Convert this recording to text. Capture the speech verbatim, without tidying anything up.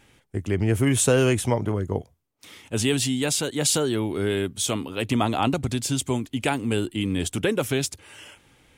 jeg glemmer. Jeg følte stadigvæk, som om det var i går. Altså jeg vil sige, jeg sad, jeg sad jo, øh, som rigtig mange andre på det tidspunkt, i gang med en studenterfest,